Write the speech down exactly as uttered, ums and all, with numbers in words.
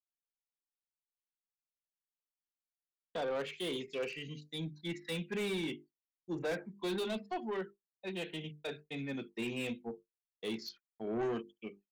Cara, eu acho que é isso. Eu acho que a gente tem que sempre usar essa coisa a nosso favor. Né? Já que a gente está despendendo tempo, é esforço,